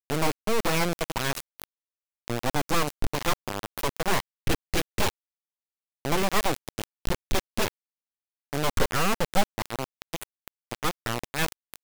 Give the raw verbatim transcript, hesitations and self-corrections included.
and they still ran the fast. And other times they helped them for correct. Tick, tick, tick. And then the others tick, tick, tick. And they put all the foot down and the front down fast.